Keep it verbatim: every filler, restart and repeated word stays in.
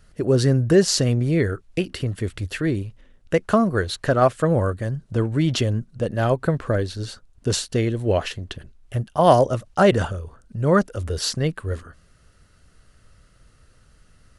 It was in this same year, eighteen fifty-three, that Congress cut off from Oregon the region that now comprises the state of Washington and all of Idaho north of the Snake River.